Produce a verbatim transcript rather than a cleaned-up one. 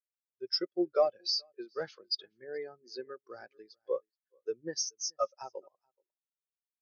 The triple goddess is referenced in Marion Zimmer Bradley's book, The Mists of Avalon.